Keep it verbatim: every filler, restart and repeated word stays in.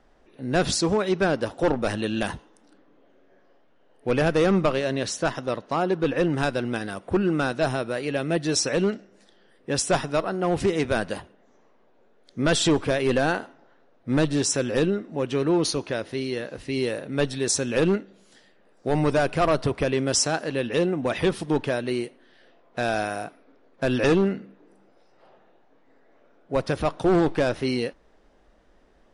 نفسه عبادة قربة لله. ولهذا ينبغي أن يستحضر طالب العلم هذا المعنى، كل ما ذهب إلى مجلس علم يستحضر أنه في عبادة. مشيك إلى مجلس العلم وجلوسك في في مجلس العلم ومذاكرتك لمسائل العلم وحفظك للعلم وتفقهك في